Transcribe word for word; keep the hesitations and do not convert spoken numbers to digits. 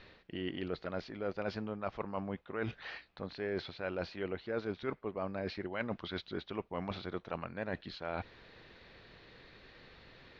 y, y lo están, así, lo están haciendo de una forma muy cruel. Entonces, o sea, las ideologías del sur pues van a decir, bueno, pues esto, esto lo podemos hacer de otra manera, quizá